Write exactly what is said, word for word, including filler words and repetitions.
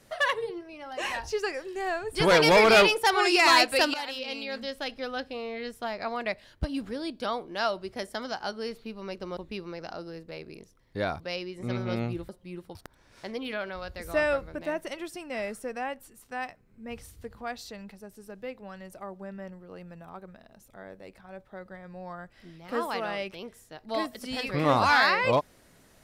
I didn't mean it like that. She's like, no. Just Wait, like if you're dating I, someone, well, you yeah, like somebody, yeah, I mean, and you're just like, you're looking, and you're just like, I wonder. But you really don't know, because some of the ugliest people make the most people make the ugliest babies. Yeah. Babies and some mm-hmm. of the most beautiful, beautiful. And then you don't know what they're going so, from. So, but there. That's interesting, though. So that's so that makes the question, because this is a big one, is are women really monogamous? Or are they kind of programmed more? No, I like, don't think so. Well, it depends where you are. Well,